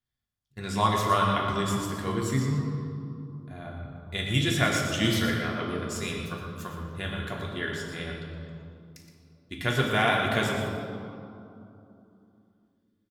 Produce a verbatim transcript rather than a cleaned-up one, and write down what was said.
in his longest run, I believe, since the COVID season. Um, and he just has some juice right now that we haven't seen from, from him in a couple of years. And because of that, because of